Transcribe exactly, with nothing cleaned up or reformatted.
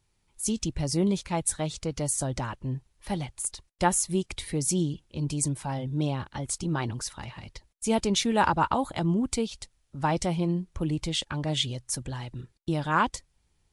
sieht die Persönlichkeitsrechte des Soldaten verletzt. Das wiegt für sie in diesem Fall mehr als die Meinungsfreiheit. Sie hat den Schüler aber auch ermutigt, weiterhin politisch engagiert zu bleiben. Ihr Rat: